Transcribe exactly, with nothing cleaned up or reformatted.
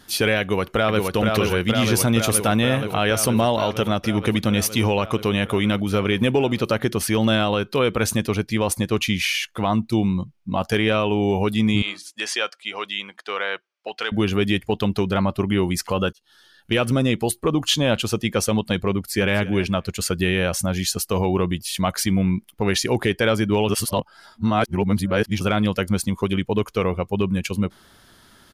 reagovať práve v tomto, že vidíš, že sa niečo stane a ja som mal alternatívu, keby to nestihol, ako to nejako inak uzavrieť. Nebolo by to takéto silné, ale to je presne to, že ty vlastne točíš kvantum materiálu, hodiny, desiatky hodín, ktoré potrebuješ vedieť potom tou dramaturgiou vyskladať viac menej postprodukčne a čo sa týka samotnej produkcie, reaguješ na to, čo sa deje a snažíš sa z toho urobiť maximum. Povieš si, OK, teraz je dôležité mať, Robem si, když zranil, tak sme s ním chodili po doktoroch a podobne, čo sme